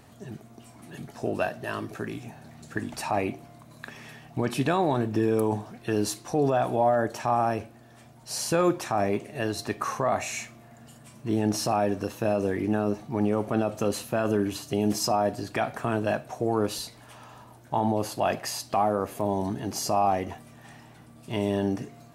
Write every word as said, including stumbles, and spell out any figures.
and, and pull that down pretty, pretty tight. What you don't want to do is pull that wire tie so tight as to crush the inside of the feather. You know, when you open up those feathers, the inside has got kind of that porous, almost like styrofoam inside, and